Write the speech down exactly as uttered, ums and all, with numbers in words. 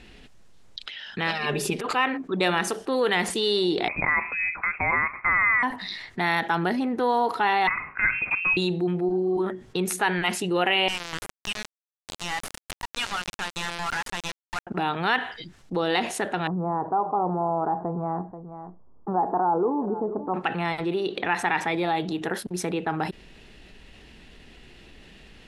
Nah, habis itu kan udah masuk tuh nasi. Nah, tambahin tuh kayak di bumbu instan nasi goreng. Ya, kalau misalnya mau rasanya kuat banget, boleh setengahnya. Atau kalau mau rasanya nggak terlalu, bisa seperempatnya. Jadi rasa-rasa aja lagi. Terus bisa ditambahin